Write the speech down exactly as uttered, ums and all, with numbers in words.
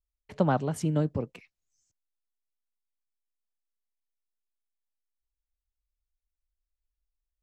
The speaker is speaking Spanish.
tomarla, si no y por qué?